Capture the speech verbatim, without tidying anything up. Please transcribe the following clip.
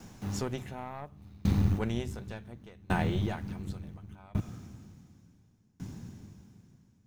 สวัสดีครับวันนี้สนใจแพ็กเกจไหนอยากทำส่วนไหนบ้างครับ